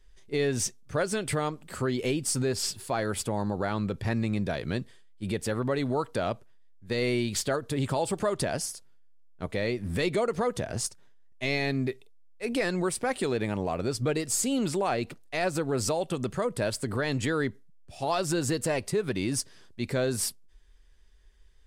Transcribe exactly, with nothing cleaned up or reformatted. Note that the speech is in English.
is President Trump creates this firestorm around the pending indictment. He gets everybody worked up. They start to, he calls for protests. Okay, they go to protest. And again, we're speculating on a lot of this, but it seems like as a result of the protest, the grand jury pauses its activities because